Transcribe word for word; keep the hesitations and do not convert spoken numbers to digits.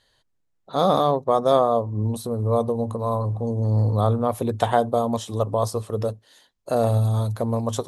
اه اه وبعدها الموسم اللي بعده ممكن اه نكون على في الاتحاد بقى ماتش الأربعة صفر ده. آه كان من الماتشات